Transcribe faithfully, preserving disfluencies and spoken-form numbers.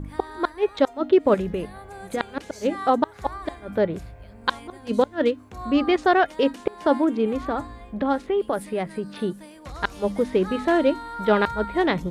ମାନେ ଚମକି ପଡ଼ିବେ ଜାଣତରେ ଅବା ଅଜାଣତରେ। ଆମ ଜୀବନରେ ବିଦେଶର ଏତେ ସବୁ ଜିନିଷ ଧସେଇ ପଶି ଆସିଛି, ଆମକୁ ସେ ବିଷୟରେ ଜଣା ମଧ୍ୟ ନାହିଁ।